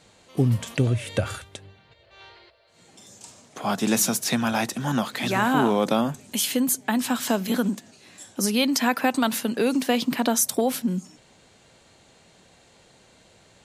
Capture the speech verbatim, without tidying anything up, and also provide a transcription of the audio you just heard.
und durchdacht. Boah, die lässt das Thema Leid immer noch keine ja, Ruhe, oder? Ich find's einfach verwirrend. Also jeden Tag hört man von irgendwelchen Katastrophen.